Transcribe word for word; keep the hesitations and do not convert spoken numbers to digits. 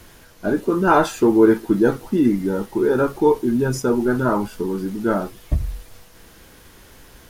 ariko ntashobore kujya kwiga kubera ko ibyo asabwa nta bushobozi bwabyo.